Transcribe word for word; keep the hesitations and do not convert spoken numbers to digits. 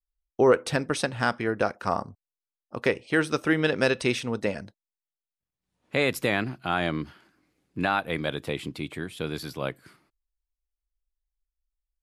or at ten percent happier dot com. Okay, here's the three-minute meditation with Dan. Hey, it's Dan. I am not a meditation teacher, so this is like